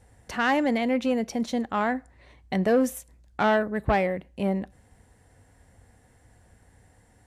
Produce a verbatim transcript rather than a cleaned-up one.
Time and energy and attention are, and those are required in